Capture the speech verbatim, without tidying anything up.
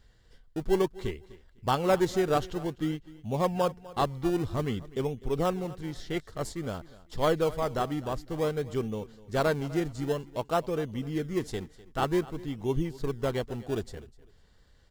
উপলক্ষে বাংলাদেশের রাষ্ট্রপতি মোহাম্মদ আব্দুল হামিদ এবং প্রধানমন্ত্রী শেখ হাসিনা ছয় দফা দাবি বাস্তবায়নের জন্য যারা নিজের জীবন অকাতরে বিলিয়ে দিয়েছেন তাদের প্রতি গভীর শ্রদ্ধা জ্ঞাপন করেছেন।